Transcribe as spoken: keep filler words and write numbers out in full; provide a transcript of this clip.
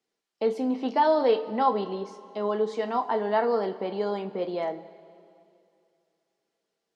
El significado de "nobilis" evolucionó a lo largo del período imperial.